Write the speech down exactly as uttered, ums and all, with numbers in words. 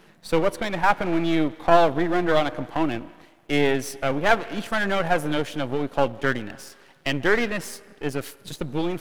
So what's going to happen when you call re-render on a component is uh, we have, each render node has the notion of what we call dirtiness. And dirtiness is a, just a Boolean